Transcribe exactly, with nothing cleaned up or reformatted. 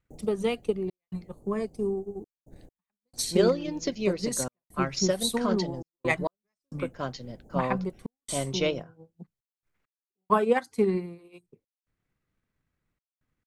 كنت بذاكر يعني لاخواتي و Millions of years ago, our seven continents were one supercontinent called Pangea. غيرت